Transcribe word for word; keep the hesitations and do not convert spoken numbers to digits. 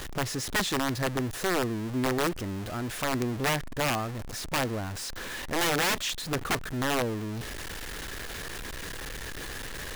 My suspicions had been thoroughly reawakened on finding Black Dog at the spyglass, and I watched the cook narrowly.